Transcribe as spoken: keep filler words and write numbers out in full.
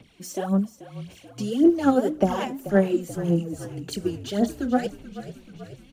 Stone, do you know that that phrase means to be just the right